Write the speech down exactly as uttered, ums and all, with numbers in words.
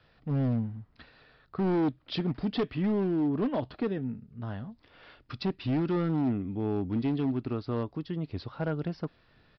음, 그 지금 부채 비율은 어떻게 됐나요? 부채 비율은 뭐 문재인 정부 들어서 꾸준히 계속 하락을 했었고